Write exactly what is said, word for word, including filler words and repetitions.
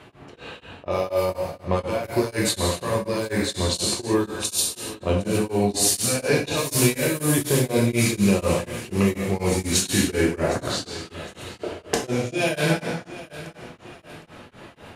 Uh, my back legs, my front legs, my supports, my middles. It tells me everything I need to know to make one of these two-bay racks. And then